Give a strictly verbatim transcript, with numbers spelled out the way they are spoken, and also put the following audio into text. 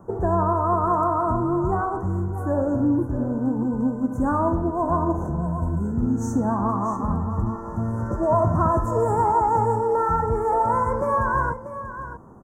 荡漾，怎不叫我回想？我怕见。